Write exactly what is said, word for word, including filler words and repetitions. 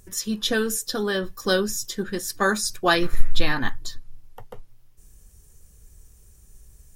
he chose to live close to his first wife, Janet.